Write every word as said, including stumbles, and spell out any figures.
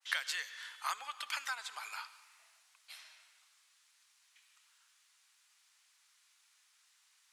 까지 아무것도 판단하지 말라.